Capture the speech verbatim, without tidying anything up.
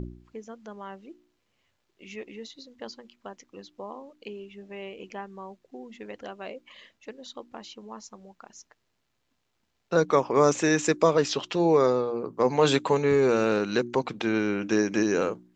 présente dans ma vie. Je, je suis une personne qui pratique le sport et je vais également au cours, je vais travailler. Je ne sors pas chez moi sans mon casque. D'accord, bah, c'est c'est pareil, surtout euh, bah, moi j'ai connu euh, l'époque de, des, des, euh,